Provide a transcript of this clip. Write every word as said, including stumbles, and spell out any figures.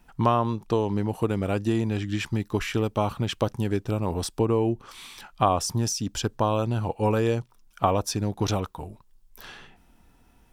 Mám to mimochodem raději, než když mi košile páchne špatně větranou hospodou a směsí přepáleného oleje a lacinou kořalkou.